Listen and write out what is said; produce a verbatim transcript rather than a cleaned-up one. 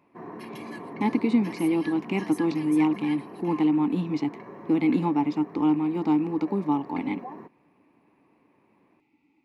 Näitä kysymyksiä joutuvat kerta toisensa jälkeen kuuntelemaan ihmiset, joiden ihonväri sattuu olemaan jotain muuta kuin valkoinen.